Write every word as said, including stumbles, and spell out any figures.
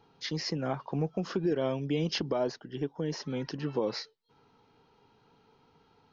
Te ensinar como configurar ambiente básico de reconhecimento de voz.